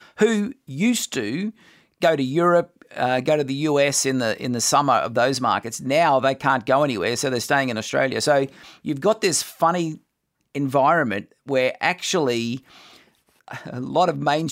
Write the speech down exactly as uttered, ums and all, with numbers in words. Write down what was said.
who used to go to Europe, uh, go to the U S in the in the summer of those markets. Now they can't go anywhere, so they're staying in Australia. So you've got this funny environment where actually a lot of mainstream